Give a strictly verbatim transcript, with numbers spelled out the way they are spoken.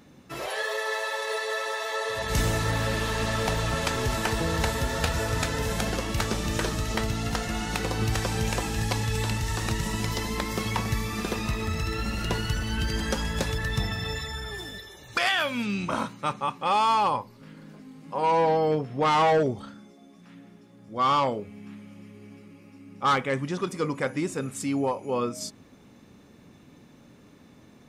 Oh, wow. Wow. Alright, guys, we're just going to take a look at this and see what was